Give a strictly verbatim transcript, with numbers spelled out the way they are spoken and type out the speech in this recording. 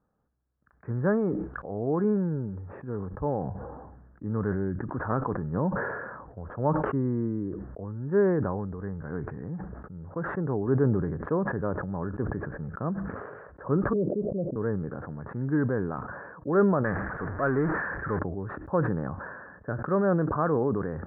굉장히 어린 시절부터 이 노래를 듣고 자랐거든요. 어, 정확히 언제 나온 노래인가요, 이게? 음, 훨씬 더 오래된 노래겠죠? 제가 정말 어릴 때부터 있었으니까. 전통의 크리스마스 노래입니다. 정말 징글벨락. 오랜만에 좀 빨리 들어보고 싶어지네요. 자, 그러면은 바로 노래